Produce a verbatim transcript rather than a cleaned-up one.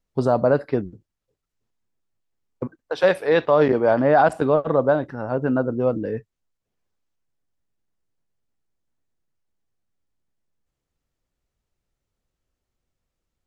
خزعبلات كده. انت شايف ايه طيب؟ يعني ايه عايز تجرب يعني الحاجات النادر دي ولا ايه؟